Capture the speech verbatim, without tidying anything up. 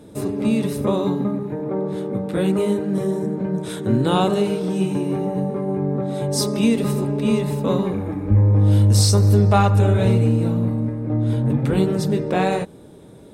Beautiful, we're bringing in another year. It's beautiful, beautiful. There's something about the radio that brings me back.